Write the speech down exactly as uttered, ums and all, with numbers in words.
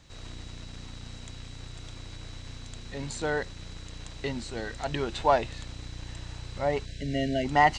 insert, insert. I do it twice, right? And then like match